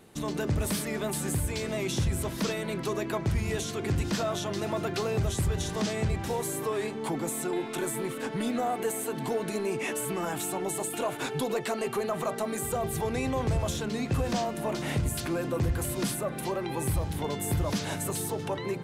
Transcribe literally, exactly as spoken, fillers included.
Depresivan si sine i šizofrenik, dodeka piješ što ga ti kažem, nema da gledaš sve što meni postoji. Koga se utrezniv, mi na deset godini, znajev samo za straf, dodeka nekoj na vrata mi zadzvoni, no nemaše nikoj nadvor. Izgleda deka sam zatvoren, vas zatvor od straf, za sopatnik